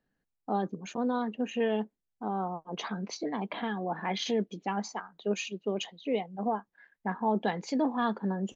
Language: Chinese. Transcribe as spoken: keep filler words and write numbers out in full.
呃，怎么说呢？就是呃，长期来看，我还是比较想就是做程序员的话，然后短期的话，可能